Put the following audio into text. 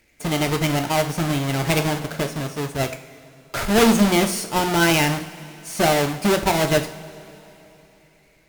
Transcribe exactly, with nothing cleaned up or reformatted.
and everything, then all of a sudden, you know, heading home for Christmas is like craziness on my end, so do apologize.